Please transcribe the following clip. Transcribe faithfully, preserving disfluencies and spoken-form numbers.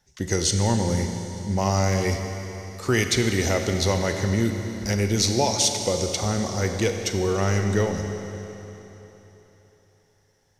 Because normally, my creativity happens on my commute, and it is lost by the time I get to where I am going.